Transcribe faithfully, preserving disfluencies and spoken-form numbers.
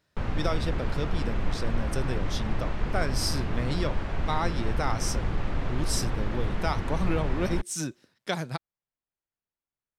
遇到一些本科毕的女生呢，真的有心动，但是没有八爷大神如此的伟大、光荣、睿智，干他。